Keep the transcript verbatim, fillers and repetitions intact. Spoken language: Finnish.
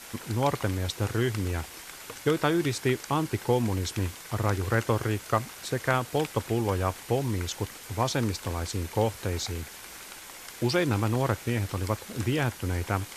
nuorten miesten ryhmiä, joita yhdisti antikommunismi, raju retoriikka sekä polttopullo- ja pommi-iskut vasemmistolaisiin kohteisiin. Usein nämä nuoret miehet olivat viehättyneitä